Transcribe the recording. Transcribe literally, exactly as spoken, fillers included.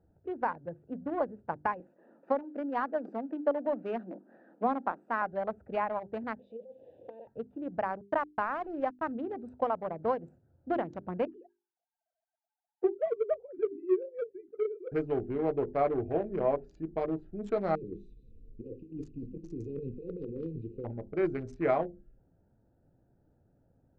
privadas e duas estatais foram premiadas ontem pelo governo. No ano passado, elas criaram alternativas para equilibrar o trabalho e a família dos colaboradores durante a pandemia. Resolveu adotar o home office para os funcionários. E aqueles que precisarem trabalhar de forma presencial